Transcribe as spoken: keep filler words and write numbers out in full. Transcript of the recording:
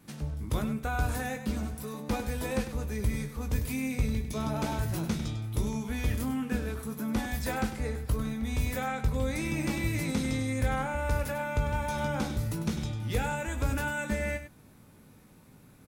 बनता है क्यों तू पगले खुद ही खुद की बाधा, तू भी ढूंढ ले खुद में जाके कोई मीरा कोई राधा, यार बना ले।